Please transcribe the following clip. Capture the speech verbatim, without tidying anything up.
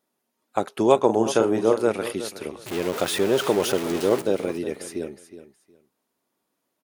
Actúa como un servidor de registro y en ocasiones como servidor de redirección.